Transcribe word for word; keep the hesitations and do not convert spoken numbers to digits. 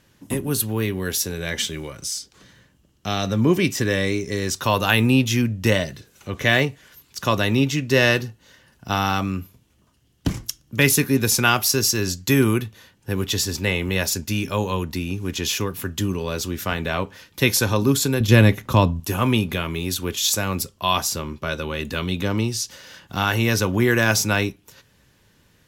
It was way worse than it actually was. Uh, the movie today is called I Need You Dead, okay? It's called I Need You Dead. Um, basically, the synopsis is Dude, which is his name, yes, D O O D, which is short for Doodle, as we find out, takes a hallucinogenic called Dummy Gummies, which sounds awesome, by the way, Dummy Gummies. Uh, he has a weird-ass night.